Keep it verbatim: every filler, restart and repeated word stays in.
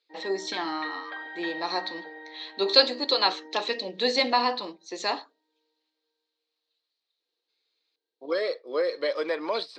On a fait aussi un, des marathons. Donc toi, du coup, tu as, as fait ton deuxième marathon, c'est ça? Ouais, ouais, ben honnêtement,